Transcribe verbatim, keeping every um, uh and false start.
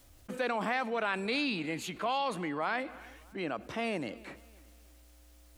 if they don't have what I need? And she calls me, right? Be in a panic.